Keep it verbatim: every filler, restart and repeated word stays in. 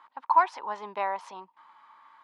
Of course it was embarrassing.